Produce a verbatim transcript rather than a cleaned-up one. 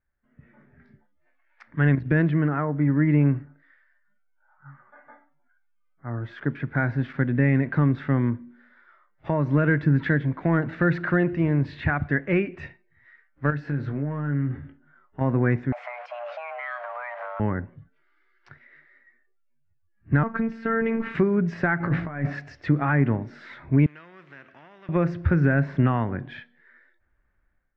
My name is Benjamin. I will be reading our scripture passage for today, and it comes from Paul's letter to the church in Corinth, First Corinthians chapter eight, verses one all the way through Lord. Now concerning food sacrificed to idols, we know that all of us possess knowledge.